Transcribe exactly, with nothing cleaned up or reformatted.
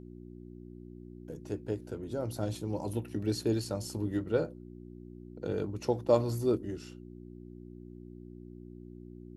E, pek tabii canım. Sen şimdi bu azot gübresi verirsen, sıvı gübre, e, bu çok daha hızlı büyür.